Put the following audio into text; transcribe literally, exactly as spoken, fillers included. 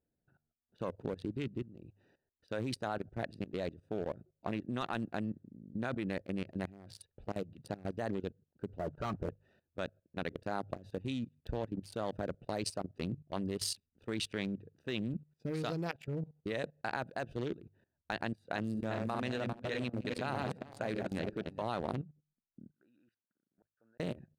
sort of course he did, didn't he? So he started practicing at the age of four. On his, not, and, and nobody in the, in, the, in the house played guitar. Dad was a, could play trumpet, but not a guitar player. So he taught himself how to play something on this three-stringed thing. So he's so, a natural? Yeah, ab- absolutely. And and uh, Mum ended up getting him a guitar, saved him, you know, he couldn't buy one. From there,